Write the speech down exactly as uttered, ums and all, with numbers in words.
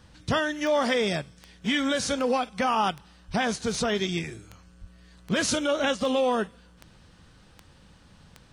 Turn your head. You listen to what God has to say to you. Listen to, as the Lord